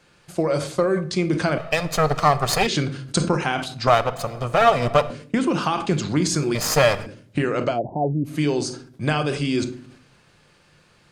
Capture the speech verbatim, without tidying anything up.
for a third team to kind of enter the conversation to perhaps drive up some of the value. But here's what Hopkins recently said here about how he feels now that he is